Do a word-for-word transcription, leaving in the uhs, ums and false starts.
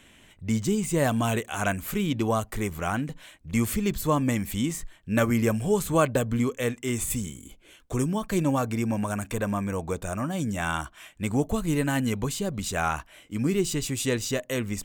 D Js aya mari Aaron Freed wa Cleveland, Dio Phillips wa Memphis na William Hoss wa W L A C. Kuri mwaka-ini wa ngiri ĩmwe magana kenda ma mĩrongo ĩtano na inya niguo kwagĩire na nyĩmbo cia mbica imwe iria cia social cia Elvis